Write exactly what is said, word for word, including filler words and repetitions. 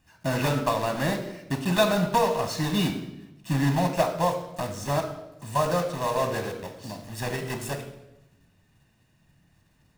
un jeune par la main et qu'il ne l'amène pas en Syrie, qu'il lui montre la porte en disant « Va là, tu vas avoir des réponses. » Bon, vous avez exact.